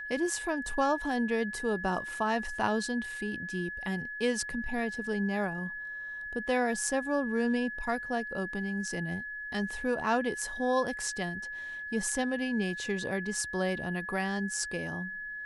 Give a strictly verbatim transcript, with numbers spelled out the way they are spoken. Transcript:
It is from twelve hundred to about five thousand feet deep and is comparatively narrow, but there are several roomy park-like openings in it, and throughout its whole extent, Yosemite natures are displayed on a grand scale.